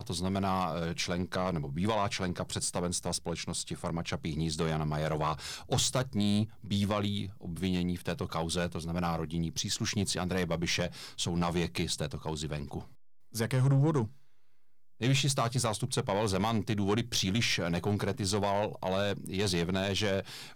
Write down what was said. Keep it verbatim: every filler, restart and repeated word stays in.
a to znamená členka nebo bývalá členka představenstva společnosti Farma Čapí hnízdo Jana Majerová. Ostatní bývalí obvinění v této kauze, to znamená rodinní příslušníci Andreje Babiše, jsou navěky z této kauzy venku. Z jakého důvodu? Nejvyšší státní zástupce Pavel Zeman ty důvody příliš nekonkretizoval, ale je zjevné, že